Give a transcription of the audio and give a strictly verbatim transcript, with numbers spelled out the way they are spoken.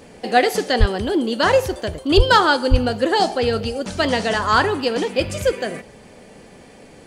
ಗಡಸುತನವನ್ನು ನಿವಾರಿಸುತ್ತದೆ. ನಿಮ್ಮ ಹಾಗೂ ನಿಮ್ಮ ಗೃಹ ಉಪಯೋಗಿ ಉತ್ಪನ್ನಗಳ ಆರೋಗ್ಯವನ್ನು ಹೆಚ್ಚಿಸುತ್ತದೆ.